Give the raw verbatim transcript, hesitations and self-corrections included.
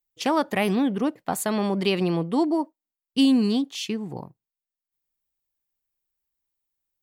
Сначала тройную дробь по самому древнему дубу и ничего.